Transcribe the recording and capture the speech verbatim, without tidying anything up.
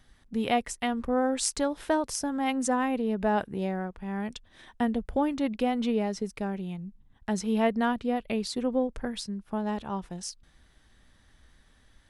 The ex-emperor still felt some anxiety about the heir apparent, and appointed Genji as his guardian, as he had not yet a suitable person for that office.